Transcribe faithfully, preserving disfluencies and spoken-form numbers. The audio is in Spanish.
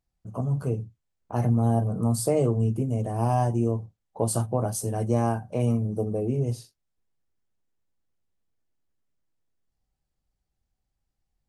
Como que armar, no sé, un itinerario, cosas por hacer allá en donde vives.